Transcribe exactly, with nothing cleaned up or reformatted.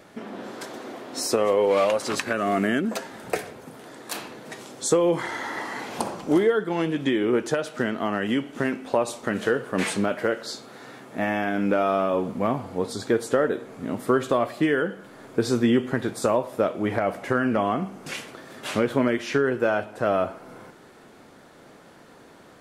So uh, let's just head on in. So we are going to do a test print on our U-Print Plus printer from Symmetrix, and uh, well, let's just get started. You know, first off here, this is the U-Print itself that we have turned on. I just want to make sure that uh,